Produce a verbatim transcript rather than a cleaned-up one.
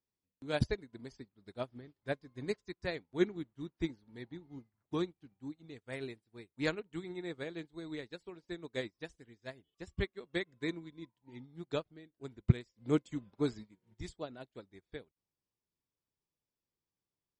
We are sending the message to the government that the next time when we do things, maybe we're going to do in a violent way. We are not doing in a violent way. We are just sort of saying, no, guys, just resign. Just pack your bag. Then we need a new government on the place, not you, because this one actually they failed.